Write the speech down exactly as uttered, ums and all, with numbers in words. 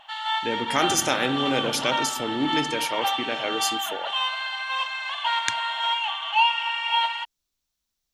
Der bekannteste Einwohner der Stadt ist vermutlich der Schauspieler Harrison Ford.